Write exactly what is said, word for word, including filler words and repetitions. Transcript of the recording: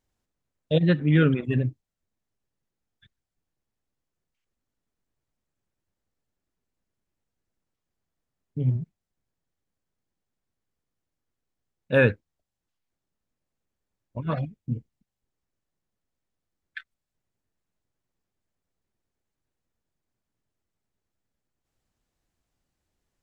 Evet, evet biliyorum, izledim. Hı hı. Evet. Ama